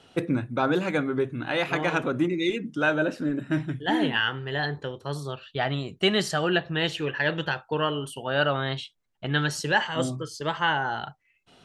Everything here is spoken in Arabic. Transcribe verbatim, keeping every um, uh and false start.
بيتنا، باعملها جنب بيتنا، أي حاجة اه هتوديني بعيد لا بلاش منها. لا يا عم، لا انت بتهزر. يعني تنس هقول لك ماشي، والحاجات بتاع الكرة الصغيرة ماشي، انما السباحة يا اسطى، اه السباحة